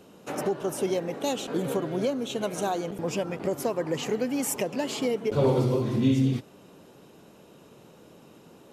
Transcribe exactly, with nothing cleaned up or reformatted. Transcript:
Współpracujemy też, informujemy się nawzajem, możemy pracować dla środowiska, dla siebie.